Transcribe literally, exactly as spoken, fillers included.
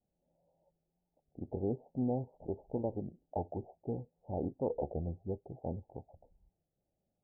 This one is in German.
Die Dresdner Schriftstellerin Auguste Scheiber organisierte seine Flucht.